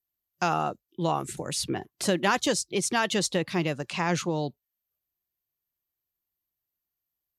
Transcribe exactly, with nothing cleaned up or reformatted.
uh, law enforcement. So not just, it's not just a kind of a casual